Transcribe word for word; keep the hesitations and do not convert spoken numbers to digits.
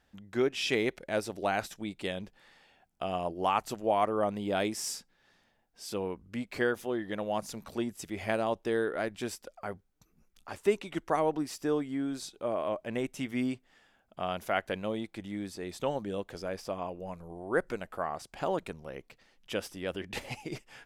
good shape as of last weekend. Uh, lots of water on the ice. So be careful. You're going to want some cleats if you head out there. I just, I I think you could probably still use uh, an A T V. Uh, in fact, I know you could use a snowmobile because I saw one ripping across Pelican Lake just the other day.